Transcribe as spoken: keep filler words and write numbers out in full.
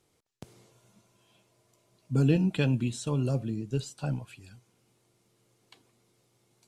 Berlin can be so lovely this time of year.